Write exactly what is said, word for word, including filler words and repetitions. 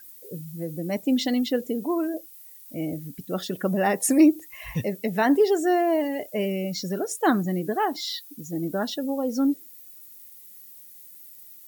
ובאמת עם שנים של תרגול, ופיתוח של קבלה עצמית, הבנתי שזה, שזה לא סתם, זה נדרש, זה נדרש עבור האיזון.